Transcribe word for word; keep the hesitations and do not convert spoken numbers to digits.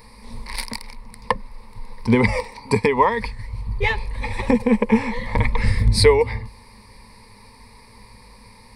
Did they, did they work? Yep. So